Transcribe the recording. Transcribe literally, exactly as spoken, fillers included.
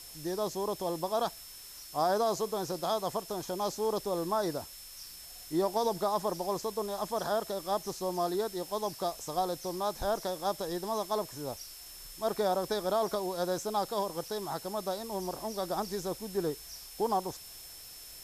ديدا سورة البقرة آيات صدق سدحات أفرتن شنا سورة المائدة يقضب كأفر بقول صدق أفر حير كإقامة الصوماليات يقضب كسقال التمنات حير كإقامة عيد ماذا قلب كذا مركي أركتي غرالك وهذا سنة كهر قرتي محكمة إنه مرحوم كعنتي سكودلي كنا رفت